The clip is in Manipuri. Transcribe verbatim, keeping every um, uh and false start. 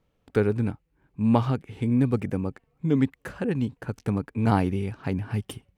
ꯗꯣꯛꯇꯔ ꯑꯗꯨꯅ ꯃꯍꯥꯛ ꯍꯤꯡꯅꯕꯒꯤꯗꯃꯛ ꯅꯨꯃꯤꯠ ꯈꯔꯅꯤ ꯈꯛꯇꯃꯛ ꯉꯥꯏꯔꯦ ꯍꯥꯏꯅ ꯍꯥꯏꯈꯤ꯫